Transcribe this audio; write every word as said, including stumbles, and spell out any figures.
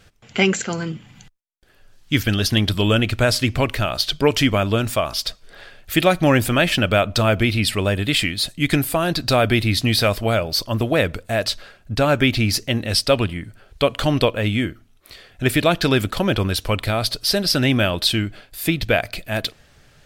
Thanks, Colin. You've been listening to the Learning Capacity Podcast, brought to you by LearnFast. If you'd like more information about diabetes-related issues, you can find Diabetes New South Wales on the web at diabetes n s w dot com dot a u. And if you'd like to leave a comment on this podcast, send us an email to feedback at